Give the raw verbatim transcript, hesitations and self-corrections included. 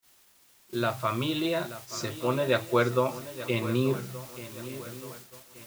La familia se pone de acuerdo en ir